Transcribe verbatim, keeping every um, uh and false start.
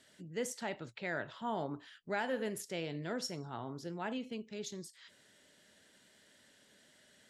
this type of care at home rather than stay in nursing homes? And why do you think patients